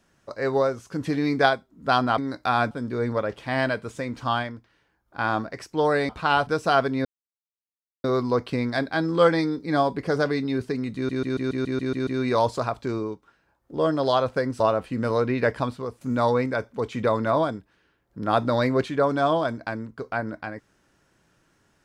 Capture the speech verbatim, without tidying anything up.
It was continuing that down that path and doing what I can at the same time, um, exploring path, this avenue, looking and, and learning, you know, because every new thing you do, do, do, do, do, do, do, you also have to learn a lot of things, a lot of humility that comes with knowing that what you don't know and not knowing what you don't know and, and, and, and